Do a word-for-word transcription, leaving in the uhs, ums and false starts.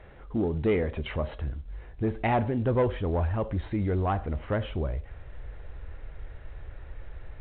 who will dare to trust him. This Advent devotional will help you see your life in a fresh way.